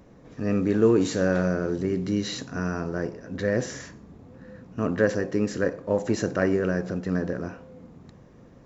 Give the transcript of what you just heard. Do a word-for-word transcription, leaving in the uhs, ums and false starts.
and then below is a lady's uh like dress not dress I think it's like office attire lah something like that lah